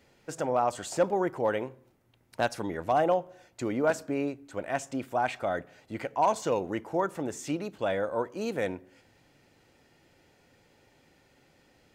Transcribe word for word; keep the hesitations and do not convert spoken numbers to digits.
The system allows for simple recording. That's from your vinyl to a U S B to an S D flash card. You can also record from the C D player or even